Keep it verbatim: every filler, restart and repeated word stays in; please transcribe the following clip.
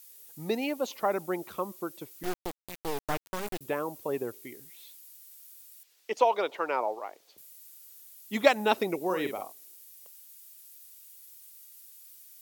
Many of us try to bring comfort to fearful people by trying to downplay their fears. It's all going to turn out all right. You've got nothing to worry about.